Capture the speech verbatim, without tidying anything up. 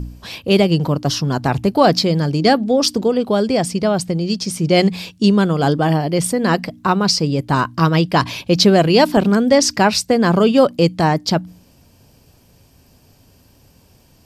Eraginkortasuna tarteko atsedenaldira bost goleko aldea zirabazten iritsi ziren Imanol Albarezenak hamasei eta hamaika. Etxeberria, Fernandez, Karsten, Arroyo eta Txap